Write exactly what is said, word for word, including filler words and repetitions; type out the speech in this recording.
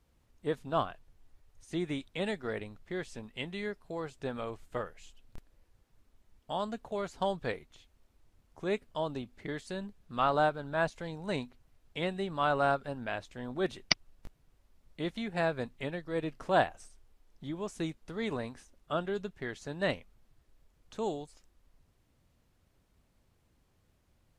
If not, see the Integrating Pearson into Your Course demo first. On the course homepage, click on the Pearson MyLab and Mastering link in the MyLab and Mastering widget. If you have an integrated class, you will see three links under the Pearson name: Tools,